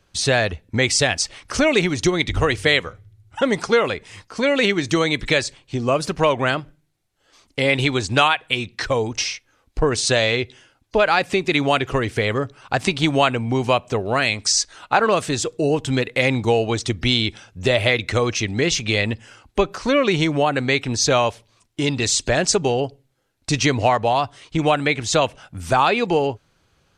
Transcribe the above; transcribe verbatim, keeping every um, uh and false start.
said, makes sense. Clearly, he was doing it to curry favor. I mean, clearly. Clearly, he was doing it because he loves the program, and he was not a coach per se, but I think that he wanted to curry favor. I think he wanted to move up the ranks. I don't know if his ultimate end goal was to be the head coach in Michigan, but clearly he wanted to make himself indispensable to Jim Harbaugh. He wanted to make himself valuable